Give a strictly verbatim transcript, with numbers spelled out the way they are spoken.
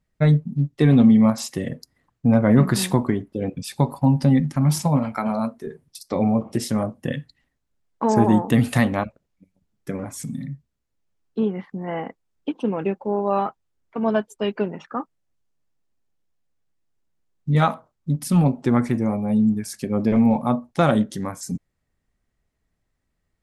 が行ってるの見まして、なんかよく四うんうん。国行ってるんで、四国本当に楽しそうなんかなってちょっと思ってしまって、それで行っおー、てみたいなって思ってますね。いいですね。いつも旅行は友達と行くんですか？いや、いつもってわけではないんですけど、でもあったら行きますね。